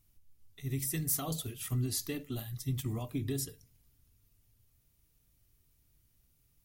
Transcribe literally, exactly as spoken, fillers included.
It extends southwards from the steppe lands into rocky desert.